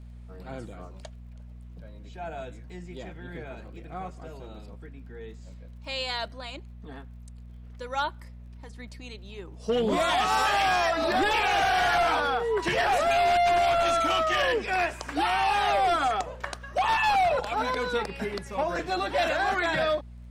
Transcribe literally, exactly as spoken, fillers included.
I've died. Shoutouts, Izzy yeah, Chiveria, Ethan oh, Costello, Brittany Grace. Okay. Hey, uh, Blaine. Yeah. The Rock has retweeted you. Holy yes! Yeah! Yeah! Yes! Yes! Yes! Yeah! Woo! I'm gonna go take a pee and celebrate. Holy, look at it. There we go.